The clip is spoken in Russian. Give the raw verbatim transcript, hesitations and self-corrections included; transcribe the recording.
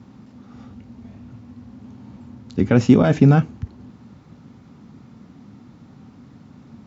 Ты красивая, Афина.